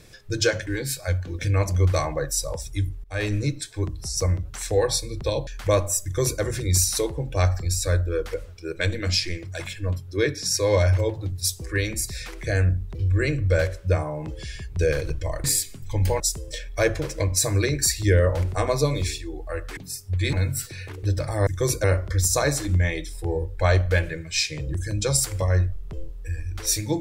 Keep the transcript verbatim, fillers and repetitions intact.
The jack greens I put cannot go down by itself. If I need to put some force on the top, but because everything is so compact inside the, the vending machine, I cannot do it. So I hope that the springs can bring back down the, the parts. Components. I put on some links here on Amazon if you are with these that are, because they are precisely made for pipe bending machine. You can just buy a single